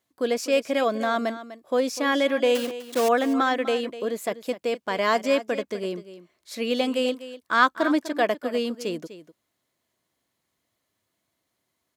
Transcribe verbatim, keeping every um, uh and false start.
കുലശേഖര ഒന്നാമൻ ഹൊയ്ശാലരുടെയും ചോളന്മാരുടെയും ഒരു സഖ്യത്തെ പരാജയപ്പെടുത്തുകയും ശ്രീലങ്കയിൽ ആക്രമിച്ചുകടക്കുകയും ചെയ്തു.